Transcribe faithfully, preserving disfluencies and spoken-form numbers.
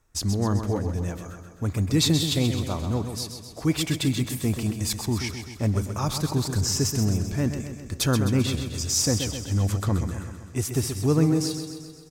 It's more important than ever. When conditions change without notice, quick strategic thinking is crucial, and with obstacles consistently impending, determination is essential in overcoming them. It's this willingness